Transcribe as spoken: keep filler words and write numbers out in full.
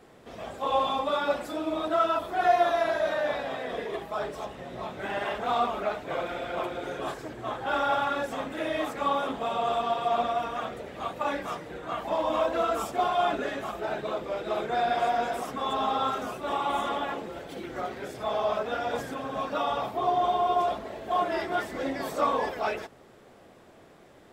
Forward to the fray, fight men of Rutgers, as in days gone by, fight for the scarlet flag over the rest must fly. Keep Rutgers fathers to the fore, for they must win, so fight.